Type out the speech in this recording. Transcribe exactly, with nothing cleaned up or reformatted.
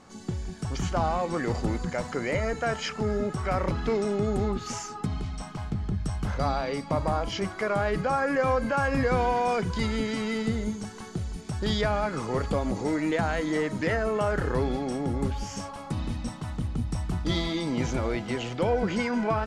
Вставлю хутка кветачку ў картуз. Хай побачить край далё-далёкі, як гуртом гуляе беларус. І не знойдзеш в доўгім